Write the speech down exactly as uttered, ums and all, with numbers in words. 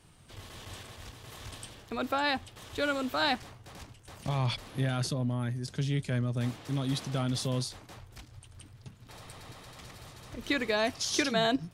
I'm on fire. John, I'm on fire. Oh, yeah, so am I. It's because you came, I think. You're not used to dinosaurs. I killed a guy. Killed a man.